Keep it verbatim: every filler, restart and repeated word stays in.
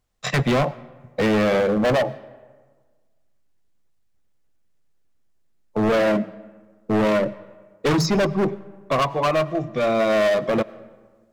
Très bien. Et euh, voilà. Ouais, ouais. Et aussi la bouffe. Par rapport à la bouffe, bah, bah, la